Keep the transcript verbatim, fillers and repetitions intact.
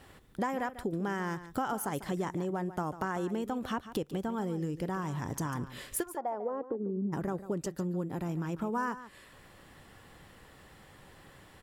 ได้รับถุงมาก็เอาใส่ขยะในวันต่อไปไม่ต้องพับเก็บไม่ต้องอะไรเลยก็ได้ค่ะอาจารย์ซึ่งแสดงว่าตรงนี้เนี่ยเราควรจะกังวลอะไรไหมเพราะว่า